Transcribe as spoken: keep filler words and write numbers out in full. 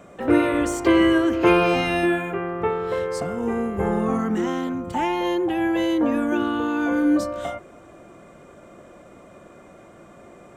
We're still here, so warm and tender in your arms.